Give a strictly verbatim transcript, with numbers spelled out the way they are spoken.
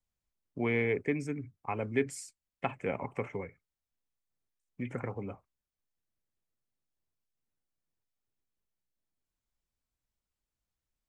وتنزل على بليتس تحت اكتر شويه. دي الفكره كلها.